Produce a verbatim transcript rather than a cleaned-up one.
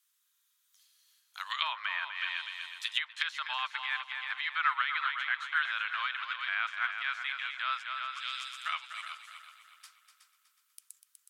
Oh man, man, did you piss him off again? Have you been a regular texter that annoyed him in the past? I'm guessing he does. does, does, does probably.